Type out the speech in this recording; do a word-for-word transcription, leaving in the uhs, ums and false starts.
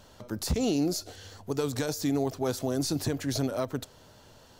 upper teens with those gusty northwest winds and temperatures in the upper